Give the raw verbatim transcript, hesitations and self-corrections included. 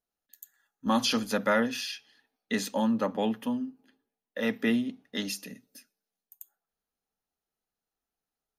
Much of the parish is on the Bolton Abbey estate.